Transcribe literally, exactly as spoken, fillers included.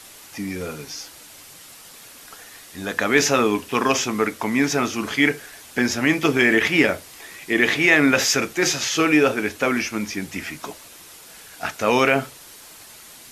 actividades. En la cabeza del doctor Rosenberg comienzan a surgir pensamientos de herejía, herejía en las certezas sólidas del establishment científico. Hasta ahora,